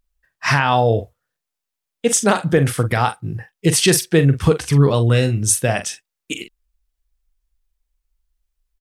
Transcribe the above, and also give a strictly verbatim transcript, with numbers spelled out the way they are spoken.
how it's not been forgotten. It's just been put through a lens that it,